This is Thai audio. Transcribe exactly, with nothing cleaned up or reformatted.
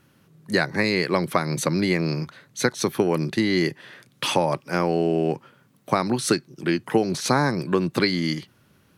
อยากให้ลองฟังสำเนียงแซกโซโฟนที่ถอดเอาความรู้สึกหรือโครงสร้างดนตรี